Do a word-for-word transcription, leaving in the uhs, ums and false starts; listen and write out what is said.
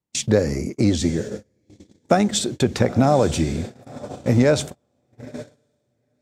each day easier. Thanks to technology, and yes,